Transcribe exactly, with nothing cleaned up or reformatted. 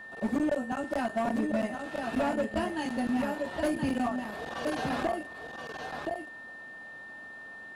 အခုလို့နောက်ကျသွားပြီပဲဒါကတတ်နိုင်တယ်များတိတ်ပြီးတော့တိတ်တိတ်